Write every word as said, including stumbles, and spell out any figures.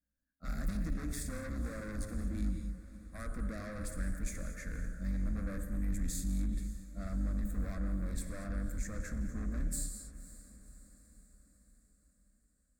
Uh, I think the big story, though, is going to be ARPA dollars for infrastructure. I think a number of our communities received uh, money for water and wastewater infrastructure improvements.